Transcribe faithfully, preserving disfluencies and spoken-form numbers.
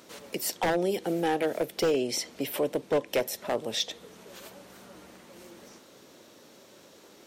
It's only a matter of days before the book gets published.